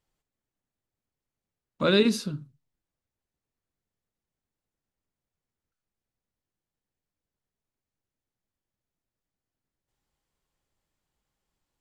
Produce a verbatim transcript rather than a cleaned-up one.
Olha isso.